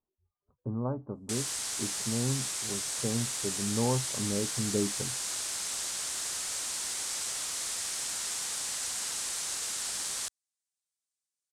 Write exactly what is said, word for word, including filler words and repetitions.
In light of this, its name was changed to the North American bacon.